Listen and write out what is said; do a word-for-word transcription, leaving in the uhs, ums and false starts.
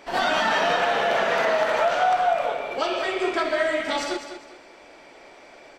One thing to come very accustomed to.